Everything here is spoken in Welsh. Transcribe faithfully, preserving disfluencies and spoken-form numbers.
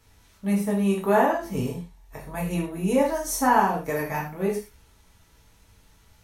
Wnaethon ni gweld hi, ac mae hi wir yn sâl gydag anwyd